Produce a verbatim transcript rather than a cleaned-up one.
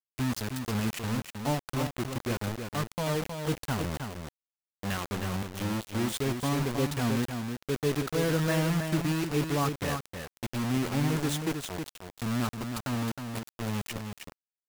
These explanations all collected together are called the Talmud. Now the Jews were so fond of the Talmud that they declared a man to be a blockhead if he knew only the scriptures and not the Talmud explanation.